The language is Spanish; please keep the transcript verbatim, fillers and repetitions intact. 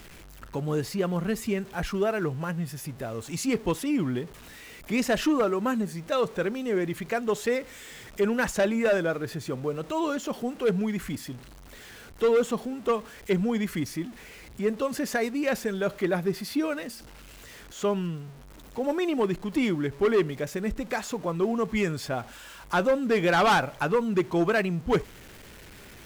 como decíamos recién, ayudar a los más necesitados. Y si es posible que esa ayuda a los más necesitados termine verificándose en una salida de la recesión. Bueno, todo eso junto es muy difícil. Todo eso junto es muy difícil. Y entonces hay días en los que las decisiones son como mínimo discutibles, polémicas. En este caso, cuando uno piensa a dónde gravar, a dónde cobrar impuestos,